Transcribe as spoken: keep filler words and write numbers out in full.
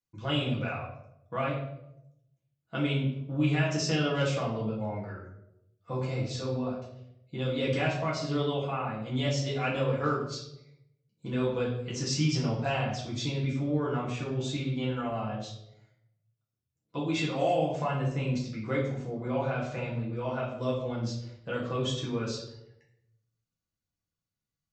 complaining about, right? I mean, we have to sit in the restaurant a little bit longer. Okay, so what? You know, yeah, gas prices are a little high, and yes, it, I know it hurts, you know, but it's a seasonal pass. We've seen it before, and I'm sure we'll see it again in our lives. But we should all find the things to be grateful for. We all have family, we all have loved ones that are close to us.